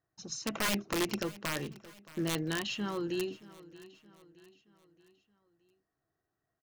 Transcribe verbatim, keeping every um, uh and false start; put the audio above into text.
as a separate political party, the National League.